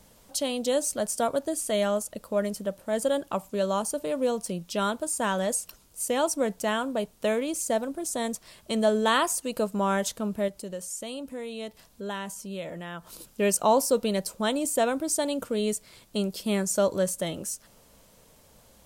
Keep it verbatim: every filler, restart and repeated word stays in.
Changes. Let's start with the sales. According to the president of Realosophy Realty, John Pasales, sales were down by thirty-seven percent in the last week of March compared to the same period last year. Now, there's also been a twenty-seven percent increase in canceled listings.